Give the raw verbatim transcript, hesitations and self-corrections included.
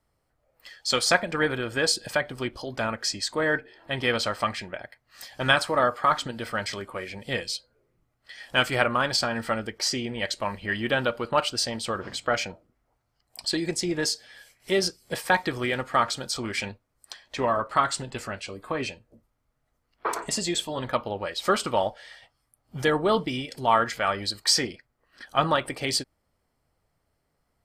So second derivative of this effectively pulled down c squared and gave us our function back. And that's what our approximate differential equation is. Now if you had a minus sign in front of the c and the exponent here, you'd end up with much the same sort of expression. So you can see this is effectively an approximate solution to our approximate differential equation. This is useful in a couple of ways. First of all, there will be large values of c. Unlike the case of